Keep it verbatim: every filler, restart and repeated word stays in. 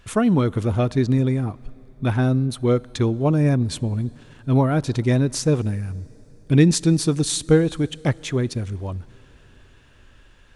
The framework of the hut is nearly up. The hands worked till one a m this morning, and were at it again at seven a m An instance of the spirit which actuates everyone.